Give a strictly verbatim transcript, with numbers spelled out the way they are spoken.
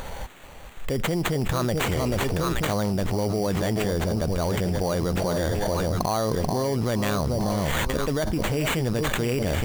The Tintin comic series is telling the global adventures of the Belgian boy reporter are world-renowned, but the reputation of its creator